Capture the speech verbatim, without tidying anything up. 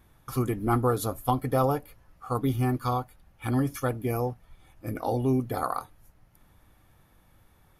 included members of Funkadelic, Herbie Hancock, Henry Threadgill, and Olu Dara.